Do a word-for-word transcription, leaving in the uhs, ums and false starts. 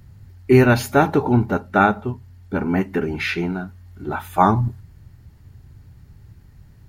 Era stato contattato per mettere in scena la "Femme